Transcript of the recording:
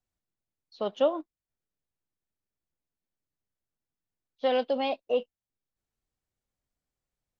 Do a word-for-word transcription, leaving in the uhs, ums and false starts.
सोचो। चलो तुम्हें एक